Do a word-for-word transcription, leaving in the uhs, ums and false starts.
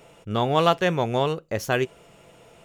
নঙলাতে মঙল এছাৰি